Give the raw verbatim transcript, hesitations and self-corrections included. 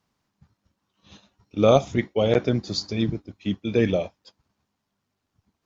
Love required them to stay with the people they loved.